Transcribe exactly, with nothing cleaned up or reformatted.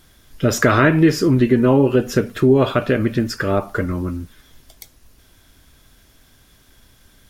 Das Geheimnis um die genaue Rezeptur hat er mit ins Grab genommen.